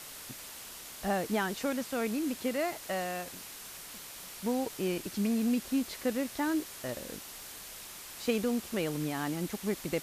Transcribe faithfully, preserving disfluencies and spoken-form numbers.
Ee, yani şöyle söyleyeyim, bir kere e, bu e, iki bin yirmi ikiyi çıkarırken e, şeyi de unutmayalım yani. Hani çok büyük bir